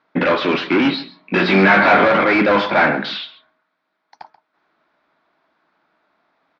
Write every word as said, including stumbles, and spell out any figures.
Entre els seus fills, designà Carles rei dels francs.